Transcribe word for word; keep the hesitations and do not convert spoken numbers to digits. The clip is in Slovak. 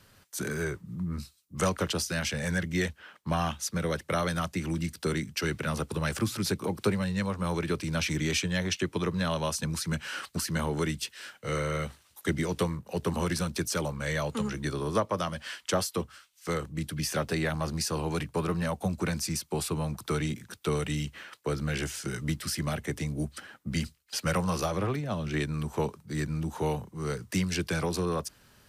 veľká časť našej energie má smerovať práve na tých ľudí, ktorí, čo je pre nás a potom aj frustrujúce, o ktorým ani nemôžeme hovoriť o tých našich riešeniach ešte podrobne, ale vlastne musíme, musíme hovoriť e, keby o tom, o tom horizonte celom, hej, a o tom, mm. že kde toto zapadáme. Často v bí tú bí stratégiách má zmysel hovoriť podrobne o konkurencii spôsobom, ktorý, ktorý povedzme, že v bí tú sí marketingu by sme rovno zavrhli, ale že jednoducho, jednoducho tým, že ten rozhodovací